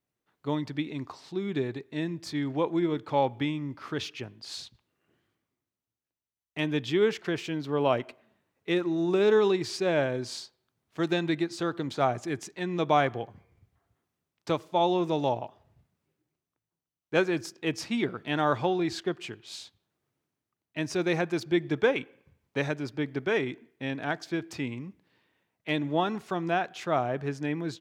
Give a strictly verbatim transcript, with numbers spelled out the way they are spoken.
going to be included into what we would call being Christians. And the Jewish Christians were like, it literally says for them to get circumcised. It's in the Bible. To follow the law. That's, it's, it's here in our holy scriptures. And so they had this big debate. They had this big debate in Acts fifteen. And one from that tribe, his name was